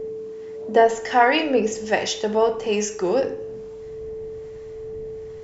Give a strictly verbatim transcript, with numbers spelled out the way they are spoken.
Does Curry Mixed Vegetable taste good?